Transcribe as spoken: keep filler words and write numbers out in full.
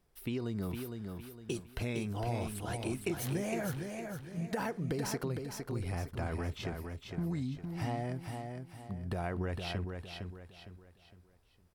feeling of, feeling of it paying it off, paying like it, it's, like there. it's there. Di- basically, basically, we have direction. direction. We have, have direction. direction.